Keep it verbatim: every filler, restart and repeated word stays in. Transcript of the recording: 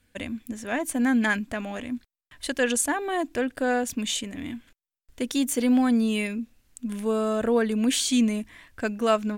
Называется она Нантамори. Все то же самое, только с мужчинами. Такие церемонии в роли мужчины, как главного